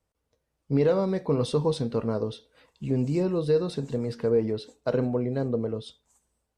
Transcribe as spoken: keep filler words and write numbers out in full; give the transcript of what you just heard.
mirábame con los ojos entornados, y hundía los dedos entre mis cabellos, arremolinándomelos.